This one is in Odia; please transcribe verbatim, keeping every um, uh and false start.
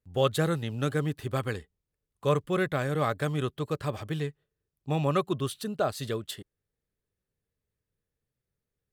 ବଜାର ନିମ୍ନଗାମୀ ଥିବାବେଳେ, କର୍ପୋରେଟ୍ ଆୟର ଆଗାମୀ ଋତୁ କଥା ଭାବିଲେ ମୋ ମନକୁ ଦୁଶ୍ଚିନ୍ତା ଆସିଯାଉଛି।